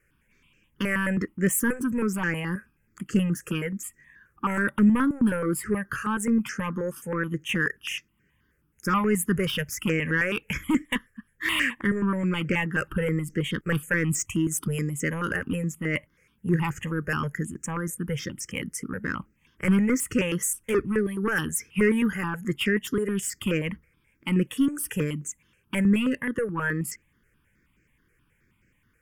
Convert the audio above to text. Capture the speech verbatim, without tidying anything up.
And the sons of Mosiah, the king's kids, are among those who are causing trouble for the church. It's always the bishop's kid, right? I remember when my dad got put in as bishop, my friends teased me and they said, oh, that means that you have to rebel because it's always the bishop's kids who rebel. And in this case, it really was. Here you have the church leader's kid and the king's kids, and they are the ones